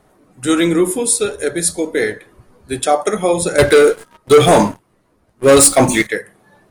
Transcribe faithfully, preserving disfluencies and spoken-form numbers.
During Rufus' episcopate, the chapter house at Durham was completed.